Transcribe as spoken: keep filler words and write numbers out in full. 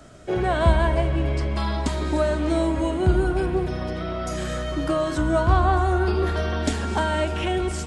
Night, when the world goes wrong, I can